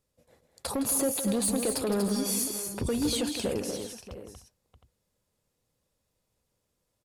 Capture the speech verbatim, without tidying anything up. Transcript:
trente-sept deux cent quatre-vingt-dix Preuilly-sur-Claise